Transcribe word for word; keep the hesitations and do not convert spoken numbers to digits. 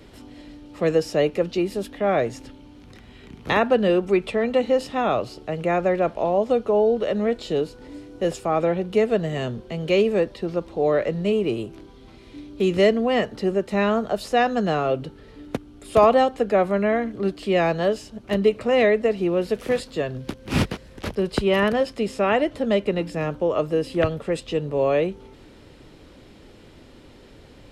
for the sake of Jesus Christ. Abinub returned to his house and gathered up all the gold and riches his father had given him and gave it to the poor and needy. He then went to the town of Samanod, sought out the governor Lucianus, and declared that he was a Christian. Lucianus decided to make an example of this young Christian boy.